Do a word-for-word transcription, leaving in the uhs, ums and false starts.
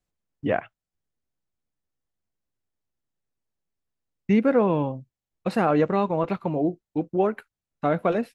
Ya. Sí, pero, o sea, había probado con otras como Up- Upwork, ¿sabes cuál es?